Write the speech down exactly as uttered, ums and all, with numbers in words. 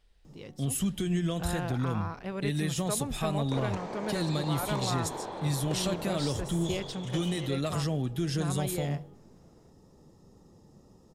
ont soutenu l'entraide de l'homme. Et les gens, subhanallah, quel magnifique geste. Ils ont chacun à leur tour donné de l'argent aux deux jeunes enfants